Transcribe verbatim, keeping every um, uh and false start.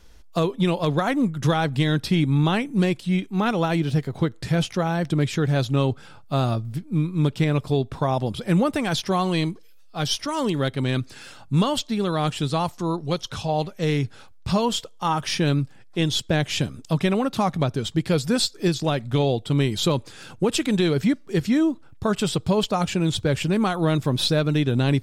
Uh, you know, a ride and drive guarantee might make you might allow you to take a quick test drive to make sure it has no uh, v- mechanical problems. And one thing I strongly I strongly recommend: most dealer auctions offer what's called a post-auction inspection. Okay, and I want to talk about this because this is like gold to me. So, what you can do if you if you purchase a post-auction inspection, they might run from seventy to ninety